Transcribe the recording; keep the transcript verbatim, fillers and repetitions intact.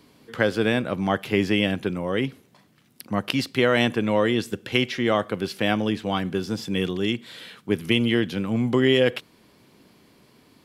president of Marchese Antinori. Marchese Piero Antinori is the patriarch of his family's wine business in Italy, with vineyards in Umbria,